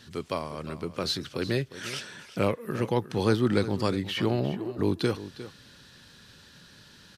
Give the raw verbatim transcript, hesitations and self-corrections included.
ne peut pas, ne peut pas s'exprimer. Alors, je crois que pour résoudre la contradiction, l'auteur